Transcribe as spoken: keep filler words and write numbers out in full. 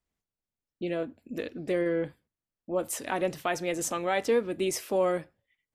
you know, the, they're what identifies me as a songwriter, but these four